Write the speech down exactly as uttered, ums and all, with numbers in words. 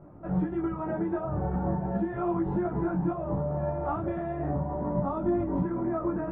주님을 원합니다. 주여 오시옵소서. 아멘. 아멘.